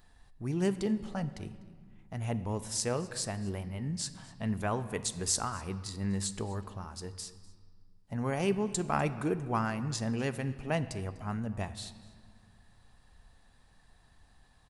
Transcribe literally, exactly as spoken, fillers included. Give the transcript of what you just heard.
We lived in plenty, and had both silks and linens and velvets besides in the store closets, and were able to buy good wines and live in plenty upon the best.